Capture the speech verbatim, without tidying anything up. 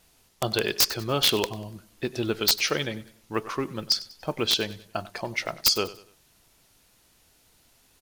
Under its commercial arm, it delivers training, recruitment, publishing, and contract services.